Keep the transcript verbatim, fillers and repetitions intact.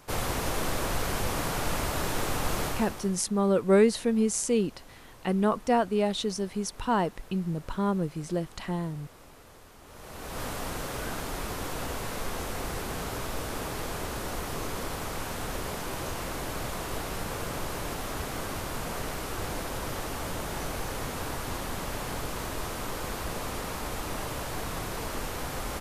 Captain Smollett rose from his seat and knocked out the ashes of his pipe in the palm of his left hand.